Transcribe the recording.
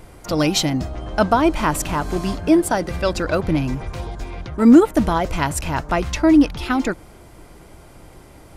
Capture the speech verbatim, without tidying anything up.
Installation. A bypass cap will be inside the filter opening. Remove the bypass cap by turning it counter